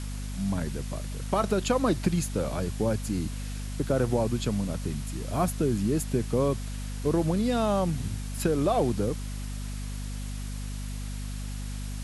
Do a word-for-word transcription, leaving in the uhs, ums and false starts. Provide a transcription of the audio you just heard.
mai departe. Partea cea mai tristă a ecuației pe care vă aducem în atenție astăzi este că România se laudă